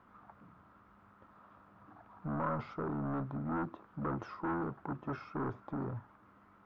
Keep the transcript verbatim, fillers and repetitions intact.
маша и медведь большое путешествие